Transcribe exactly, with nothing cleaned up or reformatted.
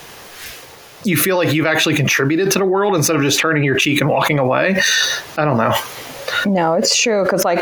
you feel like you've actually contributed to the world instead of just turning your cheek and walking away. I don't know. No, it's true. Because like